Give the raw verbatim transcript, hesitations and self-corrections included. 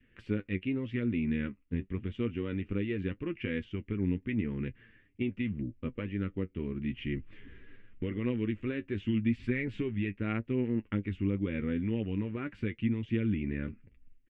e chi non si allinea. Il professor Giovanni Fraiesi a processo per un'opinione in tv, a pagina quattordici. Borgonovo riflette sul dissenso vietato anche sulla guerra. Il nuovo Novax è chi non si allinea.